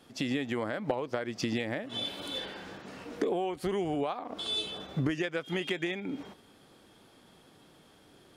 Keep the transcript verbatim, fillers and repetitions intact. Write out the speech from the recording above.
चीज़ें जो हैं, बहुत सारी चीज़ें हैं। तो वो शुरू हुआ विजयदशमी के दिन।